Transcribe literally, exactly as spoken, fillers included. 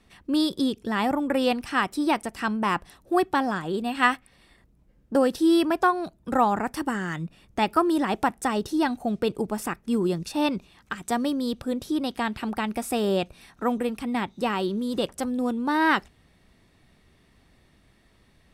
มีอีกหลายโรงเรียนค่ะที่อยากจะทำแบบห้วยปลาไหลนะคะโดยที่ไม่ต้องรอรัฐบาลแต่ก็มีหลายปัจจัยที่ยังคงเป็นอุปสรรคอยู่อย่างเช่นอาจจะไม่มีพื้นที่ในการทำการเกษตรโรงเรียนขนาดใหญ่มีเด็กจำนวนมาก